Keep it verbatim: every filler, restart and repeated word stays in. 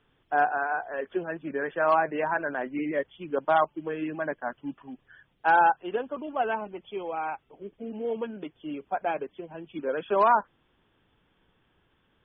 cin hanci da rashawa da ya hana Najeriya ci gaba kuma yi mana katutu. Idan ka duba za ka ga cewa hukumomin da ke faɗa da cin hanci da rashawa